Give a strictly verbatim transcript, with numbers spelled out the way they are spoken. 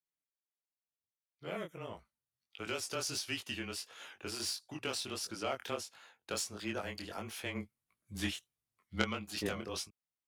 Ja, genau. Also das das ist wichtig und das das ist gut, dass du das gesagt hast, dass 'ne Rede eigentlich anfängt, sich wenn man sich Ja. damit aus'n